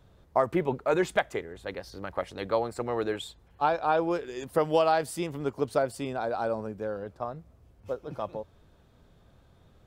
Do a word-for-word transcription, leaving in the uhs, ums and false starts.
Are people, are there spectators, I guess is my question. They're going somewhere where there's... I, I would, from what I've seen, from the clips I've seen, I, I don't think there are a ton, but a couple.